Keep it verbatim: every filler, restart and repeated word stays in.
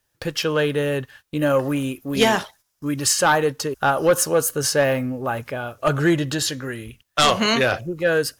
capitulated. You know, we we yeah. we decided to uh, what's what's the saying, like uh, agree to disagree. Oh mm-hmm. yeah. He goes,